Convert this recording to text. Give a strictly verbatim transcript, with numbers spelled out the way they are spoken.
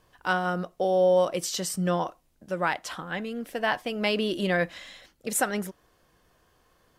um, or it's just not the right timing for that thing. Maybe, you know, if something's